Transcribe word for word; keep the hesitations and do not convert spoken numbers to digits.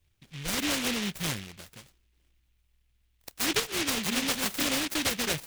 Why do I want to return, Rebecca? I don't realize you never said answer that question.